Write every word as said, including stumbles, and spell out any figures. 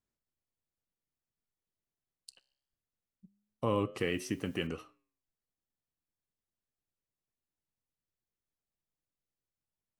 Ok, sí te entiendo.